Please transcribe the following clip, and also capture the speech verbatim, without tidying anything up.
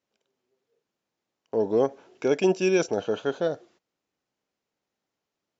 ого как интересно ха ха ха